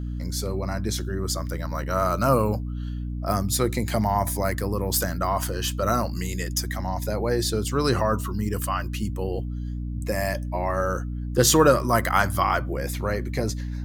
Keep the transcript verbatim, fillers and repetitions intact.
And so when I disagree with something, I'm like, uh, no. Um, so it can come off like a little standoffish, but I don't mean it to come off that way. So it's really hard for me to find people that are, that sort of like I vibe with, right? Because